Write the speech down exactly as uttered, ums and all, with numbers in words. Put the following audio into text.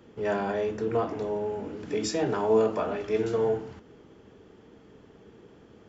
ya, I do not know. They say an hour, but I didn't know.